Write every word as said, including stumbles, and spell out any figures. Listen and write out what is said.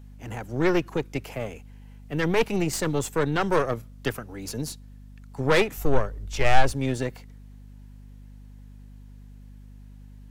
and have really quick decay. And they're making these cymbals for a number of different reasons. Great for jazz music,